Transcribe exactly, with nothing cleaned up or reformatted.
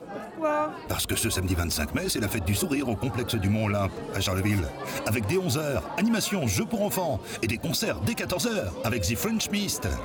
Pourquoi ? Parce que ce samedi vingt-cinq mai, c'est la fête du sourire au complexe du Mont-Olympe, à Charleville. Avec dès onze heures, animation, jeux pour enfants et des concerts dès quatorze heures avec The French Mist.